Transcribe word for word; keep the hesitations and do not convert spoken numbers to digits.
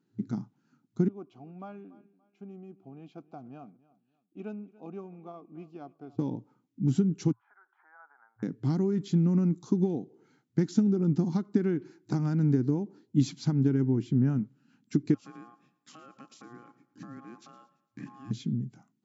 그러니까 그리고 정말 주님이 보내셨다면 이런 어려움과 위기 앞에서 무슨 조치를 취해야 되는데 바로의 진노는 크고 백성들은 더 학대를 당하는데도 이십삼 절에 보시면 주께서 하십니다.